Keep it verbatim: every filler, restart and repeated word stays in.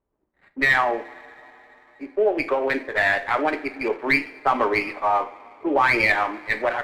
Now, before we go into that, I want to give you a brief summary of who I am and what I